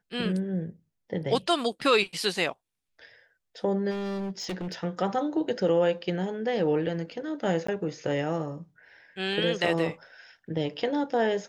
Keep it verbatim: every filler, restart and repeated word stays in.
음, 음, 네네. 어떤 목표 있으세요? 저는 지금 잠깐 한국에 들어와 있기는 한데, 원래는 캐나다에 살고 있어요. 음, 그래서, 네네. 네, 캐나다에서